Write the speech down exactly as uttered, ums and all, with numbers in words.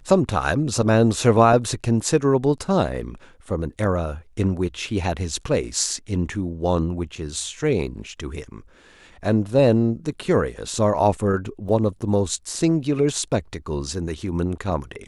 Sometimes a man survives a considerable time from an era in which he had his place into one which is strange to him, and then the curious are offered one of the most singular spectacles in the human comedy.